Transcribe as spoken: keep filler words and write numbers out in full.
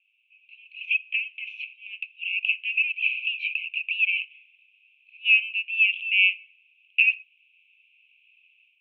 con così tante sfumature che è davvero difficile capire quando dirle. Ah.